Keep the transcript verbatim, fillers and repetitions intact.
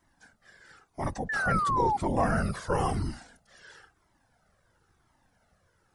Wonderful principles to learn from.